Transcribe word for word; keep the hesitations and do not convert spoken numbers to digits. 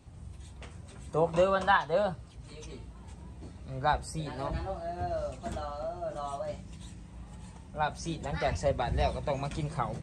โต๊ะเด้อวันได้เด้อลาบซีดเนาะลาบซีดหลังจากใส่บาตรแล้วก็ต้องมากินข้าว